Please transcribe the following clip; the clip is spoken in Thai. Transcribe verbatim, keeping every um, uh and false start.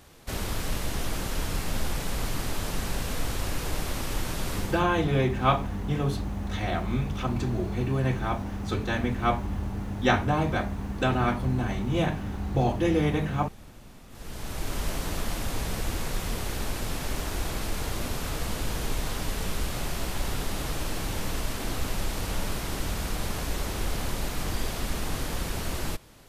ได้เลยครับนี่เราแถมทำจมูกให้ด้วยนะครับสนใจไหมครับอยากได้แบบดาราคนไหนเนี่ยบอกได้เลยนะครับ